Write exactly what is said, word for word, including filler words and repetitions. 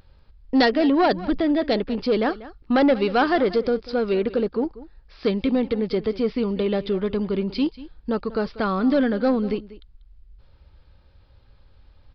నగలు అద్భుతంగా కనిపించేలా మన వివాహ రజతోత్సవ వేడుకలకు సెంటిమెంటును జతచేసి ఉండేలా చూడటం గురించి నాకు కాస్త ఆందోళనగా ఉంది.